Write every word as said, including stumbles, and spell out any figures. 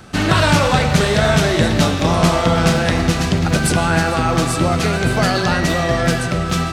Not awake me early in the morning. At the time I was working for a landlord.